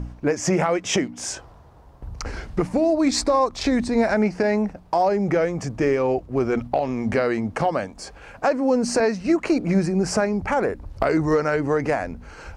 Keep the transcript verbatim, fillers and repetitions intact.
Let's see how it shoots. Before we start shooting at anything, I'm going to deal with an ongoing comment. Everyone says you keep using the same pellet over and over again.